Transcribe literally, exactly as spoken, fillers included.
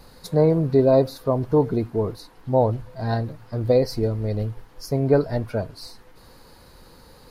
Its name derives from two Greek words, "mon" and "emvasia", meaning "single entrance".